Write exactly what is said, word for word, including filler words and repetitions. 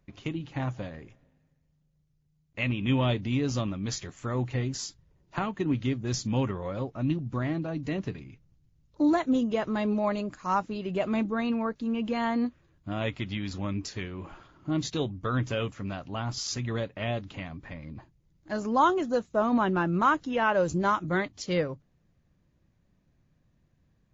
The Kitty Cafe. Any new ideas on the Mister Fro case? How can we give this motor oil a new brand identity? Let me get my morning coffee to get my brain working again. I could use one too. I'm still burnt out from that last cigarette ad campaign. As long as the foam on my macchiato's not burnt too.